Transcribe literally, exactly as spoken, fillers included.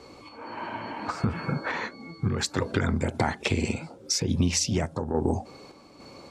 Nuestro plan de ataque se inicia, Tobobo.